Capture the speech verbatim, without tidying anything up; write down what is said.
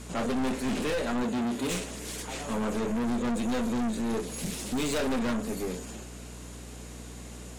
তাদের নেতৃত্বে আমরা ডিবিটি আমাদের নবীগঞ্জ ইনাদগঞ্জের মির্জাগঞ্জ গ্রাম থেকে